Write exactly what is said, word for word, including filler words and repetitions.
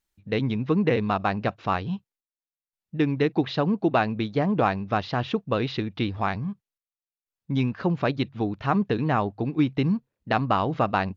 để những vấn đề mà bạn gặp phải. Đừng để cuộc sống của bạn bị gián đoạn và sa sút bởi sự trì hoãn. Nhưng không phải dịch vụ thám tử nào cũng uy tín, đảm bảo và bạn